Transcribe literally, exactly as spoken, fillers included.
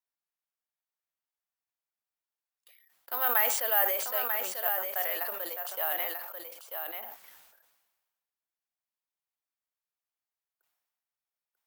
Come mai solo adesso Come hai mai solo cominciato a adesso fare hai la cominciato a fare collezione? la collezione?